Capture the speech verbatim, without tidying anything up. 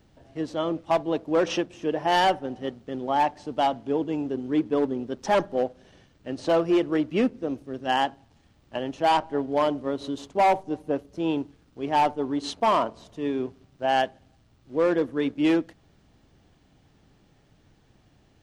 his own public worship should have, and had been lax about building and rebuilding the temple. And so he had rebuked them for that. And in chapter one, verses twelve to fifteen, we have the response to that word of rebuke.